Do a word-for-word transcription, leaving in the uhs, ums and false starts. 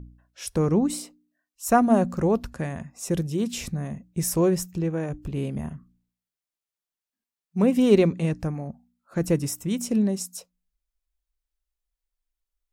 что Русь – самое кроткое, сердечное и совестливое племя. Мы верим этому, хотя действительность